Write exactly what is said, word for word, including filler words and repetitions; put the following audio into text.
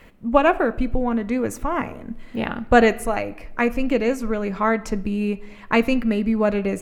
whatever people want to do is fine. Yeah. But it's like, I think it is really hard to be, I think maybe what it is